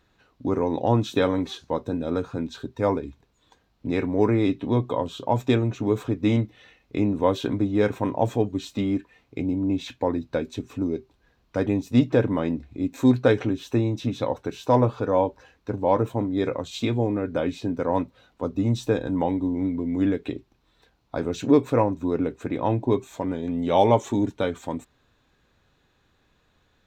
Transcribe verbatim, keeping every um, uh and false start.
oor al aanstellings wat in hulle guns getel het. Meneer Morrie het ook as afdelingshoof gedien en was in beheer van afvalbestuur en die munisipaliteit se vloot. Tydens die termyn het voertuiglisensies agterstallig geraak ter waarde van meer as sewehonderd duisend rand wat dienste in Mangaung bemoeilik het. Hy was ook verantwoordelik vir die aankoop van 'n Nyala voertuig van